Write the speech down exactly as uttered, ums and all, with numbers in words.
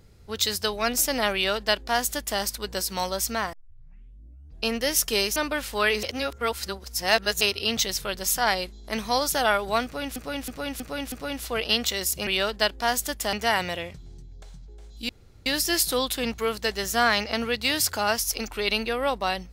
which is the one scenario that passed the test with the smallest mass. In this case, number four is new proof with eight inches for the side and holes that are one point four inches in area that passed the test in diameter. Use this tool to improve the design and reduce costs in creating your robot.